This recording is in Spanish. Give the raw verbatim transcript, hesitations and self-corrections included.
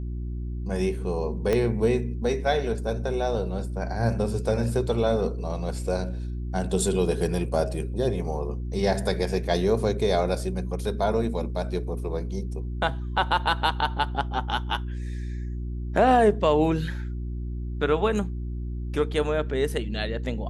Me dijo, ve, ve, ve y tráelo, está en tal lado, no está. Ah, entonces está en este otro lado. No, no está. Ah, entonces lo dejé en el patio. Ya ni modo. Y hasta que se cayó fue que ahora sí mejor se paró y fue al patio por su banquito. Ay, Paul. Pero bueno, creo que ya me voy a pedir desayunar, ya tengo